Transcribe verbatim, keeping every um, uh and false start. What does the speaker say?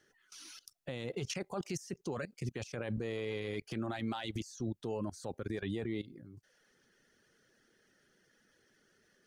Eh, e c'è qualche settore che ti piacerebbe, che non hai mai vissuto? Non so, per dire, ieri